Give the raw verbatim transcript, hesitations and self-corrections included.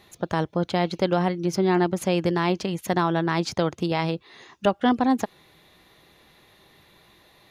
अस्पताल पहुचाया, जिते ॾुहारी जी सुञाणप सईद नाइच हिस्सा नावला नाइच तौर थी आहे। डॉक्टरनि पारां